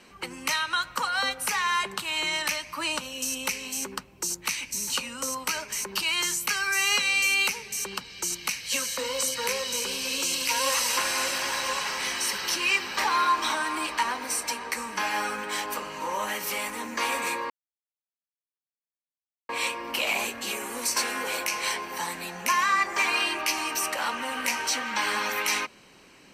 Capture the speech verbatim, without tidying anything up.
And I'm a courtside killer queen, and you will kiss the ring. You best believe. So keep calm, honey, I'ma stick around for more than a minute. Get used to it. Funny, my name keeps coming at your mouth.